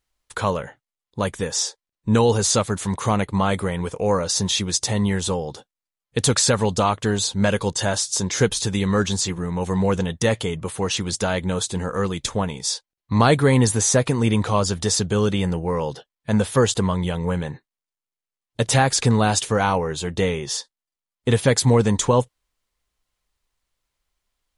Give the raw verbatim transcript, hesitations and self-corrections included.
color. Like this. Noel has suffered from chronic migraine with aura since she was ten years old. It took several doctors, medical tests, and trips to the emergency room over more than a decade before she was diagnosed in her early twenties. Migraine is the second leading cause of disability in the world, and the first among young women. Attacks can last for hours or days. It affects more than twelve